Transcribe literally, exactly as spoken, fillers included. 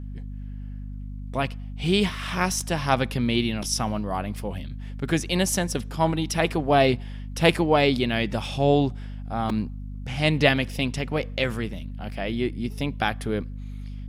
Like, he has to have a comedian or someone writing for him, because in a sense of comedy, take away, take away, you know, the whole um, pandemic thing, take away everything. Okay, you you think back to it.